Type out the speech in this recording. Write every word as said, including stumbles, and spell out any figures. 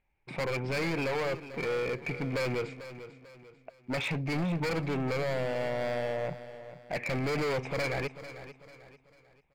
اتفرج زي اللي هو في بيكي بلايندرز. ما شدنيش برضو ان انا اكمله واتفرج عليه.